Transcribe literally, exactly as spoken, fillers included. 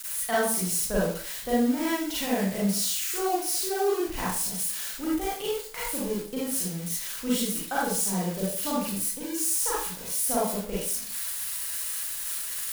Elsie spoke. The man turned and strolled slowly past us with that ineffable insolence which is the other side of the flunkey's insufferable self-abasement.